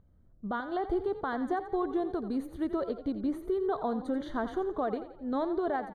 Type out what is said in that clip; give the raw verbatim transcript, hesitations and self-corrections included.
বাংলা থেকে পাঞ্জাব পর্যন্ত বিস্তৃত একটি বিস্তীর্ণ অঞ্চল শাসন করে নন্দ রাজ